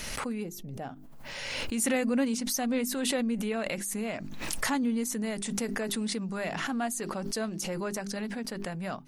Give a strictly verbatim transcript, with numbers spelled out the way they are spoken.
포위했습니다. 이스라엘군은 이십삼일 소셜미디어 X에 칸 유니스 내 주택가 중심부의 하마스 거점 제거 작전을 펼쳤다며